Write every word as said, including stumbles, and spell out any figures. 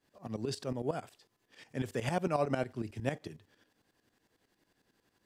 on a list on the left. And if they haven't automatically connected,